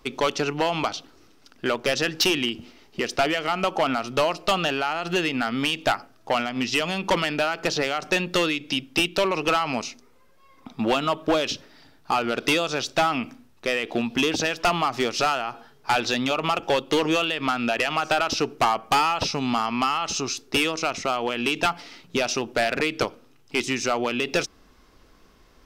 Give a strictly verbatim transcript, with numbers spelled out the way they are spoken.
y coches bombas, lo que es el Chile, y está viajando con las dos toneladas de dinamita, con la misión encomendada que se gasten todititito los gramos. Bueno pues, advertidos están que de cumplirse esta mafiosada, al señor Marco Turbio le mandaría matar a su papá, a su mamá, a sus tíos, a su abuelita y a su perrito. Y si su abuelita